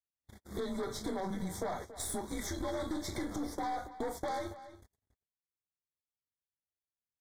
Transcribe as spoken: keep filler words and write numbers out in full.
and your chicken already fried. So if you don't want the chicken to fry, to fry,